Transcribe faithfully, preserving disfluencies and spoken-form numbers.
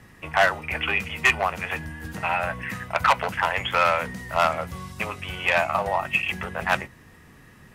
the entire weekend. So if you did want to visit uh, a couple of times, uh, uh, it would be uh, a lot cheaper than having